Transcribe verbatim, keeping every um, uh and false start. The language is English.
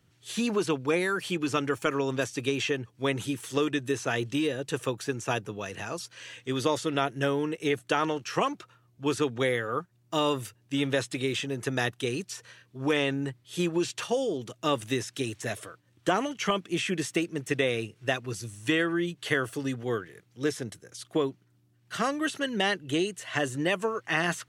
He was aware he was under federal investigation when he floated this idea to folks inside the White House. It was also not known if Donald Trump was aware of the investigation into Matt Gaetz when he was told of this Gaetz effort. Donald Trump issued a statement today that was very carefully worded. Listen to this. Quote, Congressman Matt Gaetz has never asked